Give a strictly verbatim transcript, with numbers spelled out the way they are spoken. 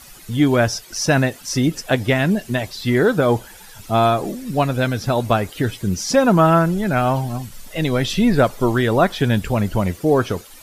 U S Senate seats again next year, though uh, one of them is held by Kyrsten Sinema, and, you know, well, anyway, she's up for re-election in twenty twenty-four. She'll